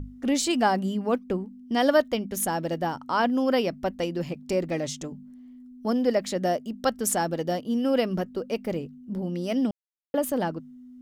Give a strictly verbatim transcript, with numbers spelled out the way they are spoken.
ಕೃಷಿಗಾಗಿ ಒಟ್ಟು ನಲವತ್ತೆಂಟು ಸಾವಿರದ ಆರುನೂರ ಎಪ್ಪತ್ತೈದು ಹೆಕ್ಟೇರ್‌ಗಳಷ್ಟು (ಒಂದು ಲಕ್ಷದ ಇಪ್ಪತ್ತು ಸಾವಿರದ ಇನ್ನೂರ ಎಂಬತ್ತು ಎಕರೆ) ಭೂಮಿಯನ್ನು ಬಳಸಲಾಗುತ್ತದೆ.